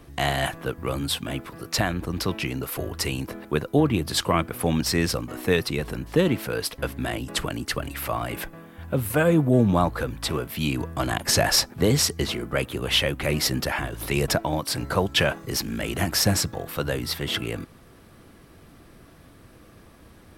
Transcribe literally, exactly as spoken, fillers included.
Air that runs from April the tenth until June the fourteenth, with audio described performances on the thirtieth and thirty-first of May twenty twenty-five. A very warm welcome to A View on Access. This is your regular showcase into how theatre, arts and culture is made accessible for those visually impaired.